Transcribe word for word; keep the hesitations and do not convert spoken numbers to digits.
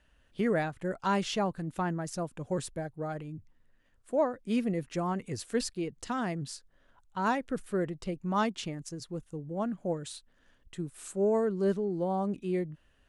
Hereafter I shall confine myself to horseback riding, for even if John is frisky at times, I prefer to take my chances with the one horse to four little long-eared